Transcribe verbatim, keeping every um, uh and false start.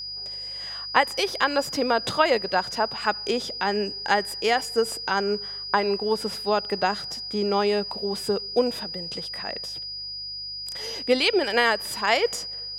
Als ich an das Thema Treue gedacht habe, habe ich an, als erstes an ein großes Wort gedacht, die neue große Unverbindlichkeit. Wir leben in einer Zeit,